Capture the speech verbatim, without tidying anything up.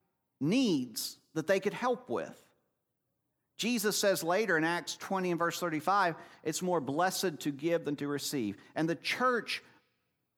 needs that they could help with. Jesus says later in Acts twenty and verse thirty-five, it's more blessed to give than to receive. And the church